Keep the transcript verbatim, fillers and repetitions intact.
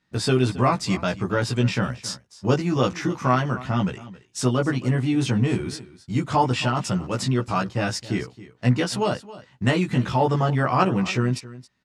Episode is brought to you by Progressive Insurance. Whether you love true crime or comedy, celebrity interviews or news, you call the shots on what's in your podcast queue. And guess what? Now you can call them on your auto insurance